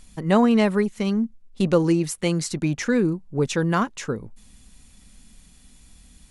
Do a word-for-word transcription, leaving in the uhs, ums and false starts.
Knowing everything, he believes things to be true which are not true.